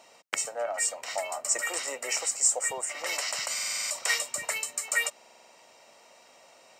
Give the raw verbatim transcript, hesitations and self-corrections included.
Hein, si on prend, c'est plus des, des choses qui se sont faites au feeling.